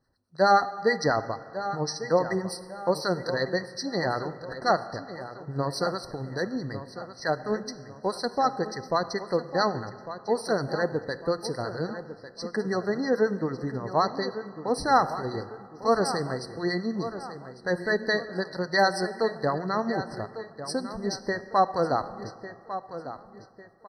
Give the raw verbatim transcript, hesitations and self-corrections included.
Da, degeaba. Moshe Dobbins o să întrebe cine i-a rupt cartea. Nu o să răspundă nimeni. Și atunci o să facă ce face totdeauna. O să întrebe pe toți la rând și când i-o veni rândul vinovate, o să afle el, fără să-i mai spuie nimic. Pe fete le trădează totdeauna mutra. Sunt niște papă lapte.